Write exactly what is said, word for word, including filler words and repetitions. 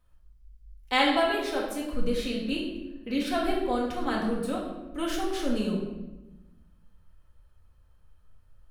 অ্যালবামের সবচেয়ে ক্ষুদে শিল্পী ঋষভের কণ্ঠমাধুর্য প্রশংসনীয়।